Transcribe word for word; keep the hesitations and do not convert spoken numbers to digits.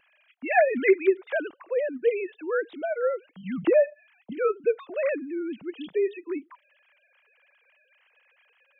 Yeah, maybe instead of clan-based, where it's a matter of you get, you know, the clan news, which is basically